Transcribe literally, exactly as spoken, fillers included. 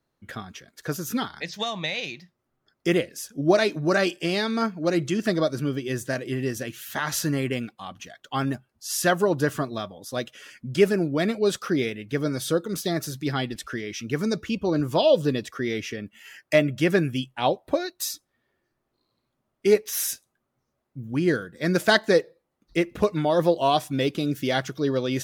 conscience, because it's not. It's well made. It is. What I what I am what I do think about this movie is that it is a fascinating object on several different levels. Like, given when it was created, given the circumstances behind its creation, given the people involved in its creation, and given the output, it's weird. And the fact that it put Marvel off making theatrically released